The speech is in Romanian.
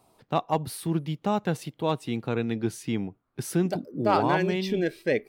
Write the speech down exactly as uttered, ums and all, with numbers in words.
Dar absurditatea situației în care ne găsim. Sunt da, oameni... Da, n-are niciun efect.